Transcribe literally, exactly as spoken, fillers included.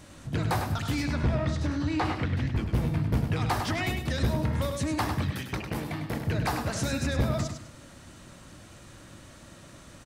She's the first to leave. Drinking Ovaltine. Since it was